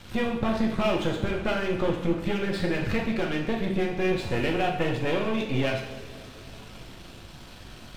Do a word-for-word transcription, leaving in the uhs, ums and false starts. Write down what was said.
Passive House, experta en construcciones energéticamente eficientes, celebra desde hoy y hasta